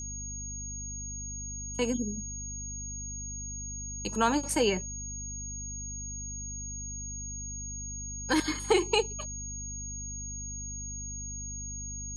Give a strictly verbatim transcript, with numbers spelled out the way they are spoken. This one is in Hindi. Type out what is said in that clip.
इकोनॉमिक्स सही है।